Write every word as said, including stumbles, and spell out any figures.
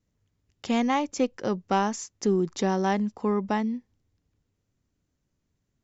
Can I Take A Bus to Jalan Korban?